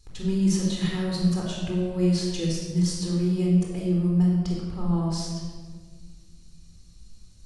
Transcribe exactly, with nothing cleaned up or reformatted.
To me, such a house and such a doorway suggest mystery and a romantic past.